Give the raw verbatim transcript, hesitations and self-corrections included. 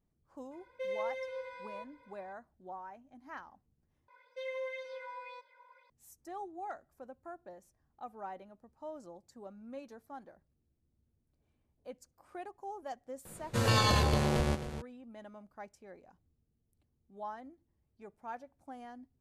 Who, what, when, where, why, and how still work for the purpose of writing a proposal to a major funder. It's critical that this section has three minimum criteria. One, your project plan